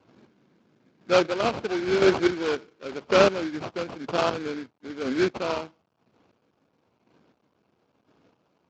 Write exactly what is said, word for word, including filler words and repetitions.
Like the last couple of years, we were, like a family, we spent some time in, we were in Utah.